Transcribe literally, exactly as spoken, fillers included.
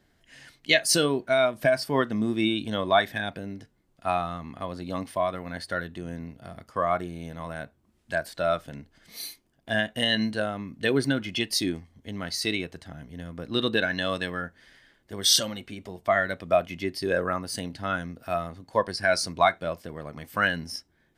Yeah, so uh, fast forward the movie, you know, life happened. Um, I was a young father when I started doing uh, karate and all that that stuff, and uh, and um, there was no jiu-jitsu in my city at the time, you know. But little did I know there were there were so many people fired up about jiu-jitsu around the same time. Uh, Corpus has some black belts that were like my friends,